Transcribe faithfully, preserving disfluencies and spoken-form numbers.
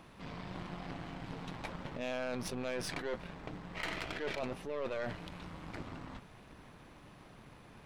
and some nice grip grip on the floor there.